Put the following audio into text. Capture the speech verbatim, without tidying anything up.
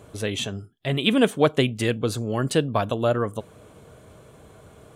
And even if what they did was warranted by the letter of the